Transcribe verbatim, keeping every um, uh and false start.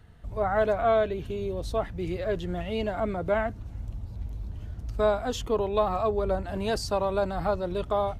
وعلى آله وصحبه أجمعين، أما بعد، فأشكر الله أولا أن يسر لنا هذا اللقاء